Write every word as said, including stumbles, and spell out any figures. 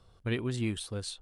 but it was useless.